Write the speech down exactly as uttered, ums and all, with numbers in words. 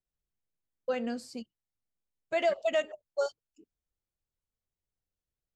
Bueno, sí. Pero, pero